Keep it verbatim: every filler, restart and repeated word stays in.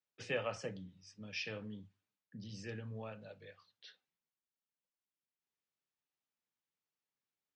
Faire à sa guise, ma chère mie, disait le moine à Berthe.